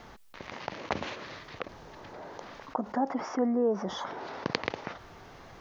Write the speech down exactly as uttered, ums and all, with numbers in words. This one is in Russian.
куда ты все лезешь